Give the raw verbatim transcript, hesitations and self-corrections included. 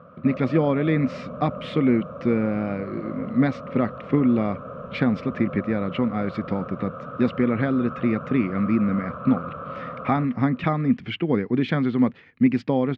Niklas Jarelins absolut eh, mest föraktfulla känsla till Peter Gerhardsson är ju citatet att jag spelar hellre tre tre än vinner med ett noll. Han, han kan inte förstå det. Och det känns ju som att Micke Stare